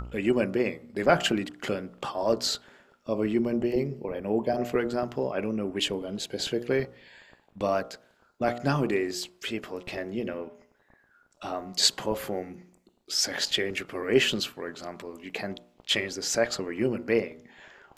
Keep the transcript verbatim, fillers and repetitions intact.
a human being. They've actually cloned parts of a human being or an organ, for example. I don't know which organ specifically, but like nowadays, people can, you know, um, just perform sex change operations, for example. You can change the sex of a human being.